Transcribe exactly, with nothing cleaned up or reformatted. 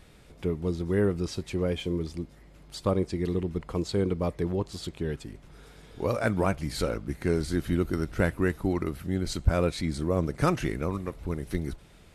was aware of the situation, was l- starting to get a little bit concerned about their water security. Well, and rightly so, because if you look at the track record of municipalities around the country, and I'm not pointing fingers